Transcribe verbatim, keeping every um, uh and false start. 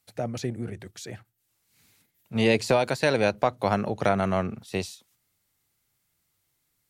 tämmöisiin yrityksiin. Niin eikö se ole aika selviä, että pakkohan Ukrainan on siis